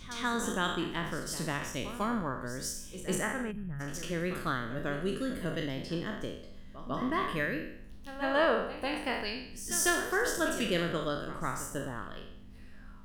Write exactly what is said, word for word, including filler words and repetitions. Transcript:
Tell us about the efforts to vaccinate farm workers is F M eighty-nine's Carrie Klein with our weekly COVID nineteen update. Welcome back, Carrie. Hello. Hello. Thanks, Kathleen. So first, let's begin with a look across the valley.